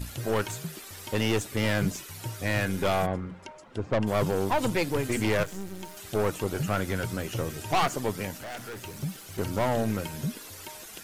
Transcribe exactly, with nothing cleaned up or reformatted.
Sports and E S P N's and um, to some level all the big wigs. C B S mm-hmm. Sports, where they're trying to get as many shows as possible. Dan Patrick and Jim Rome and